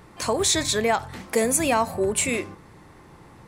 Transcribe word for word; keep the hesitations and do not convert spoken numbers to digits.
透视治疗更是要获取。